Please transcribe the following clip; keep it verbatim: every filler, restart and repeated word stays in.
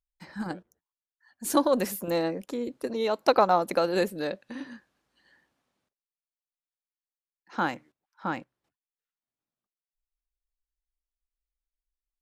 はい。そうですね。聞いてね、やったかなって感じですね。はい。はい。